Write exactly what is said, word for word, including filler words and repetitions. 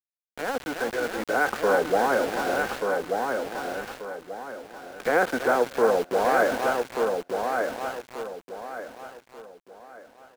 Gases are going to be back for a while, back for a while, back for a while. Gas is out for a while, out for a while, out for a while.